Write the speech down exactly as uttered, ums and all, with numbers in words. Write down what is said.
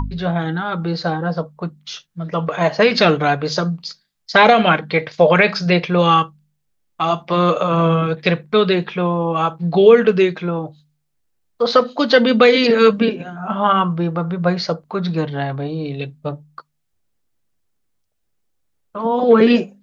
जो है ना अभी सारा सब कुछ मतलब ऐसा ही चल रहा है अभी सब। सारा मार्केट फॉरेक्स देख लो आप आप क्रिप्टो देख लो, आप गोल्ड देख लो। तो सब कुछ अभी भाई अभी, हाँ अभी अभी भाई सब कुछ गिर रहा है भाई लगभग। तो वही